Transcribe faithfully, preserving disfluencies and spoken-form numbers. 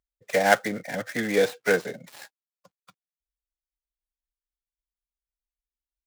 gap in amphibious presence.